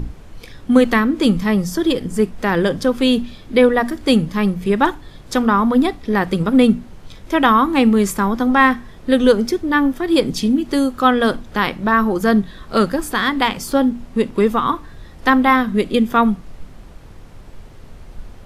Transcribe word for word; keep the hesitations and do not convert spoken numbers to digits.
mười tám tỉnh thành xuất hiện dịch tả lợn châu Phi đều là các tỉnh thành phía Bắc, trong đó mới nhất là tỉnh Bắc Ninh. Theo đó, ngày mười sáu tháng ba, lực lượng chức năng phát hiện chín mươi tư con lợn tại ba hộ dân ở các xã Đại Xuân, huyện Quế Võ, Tam Đa, huyện Yên Phong,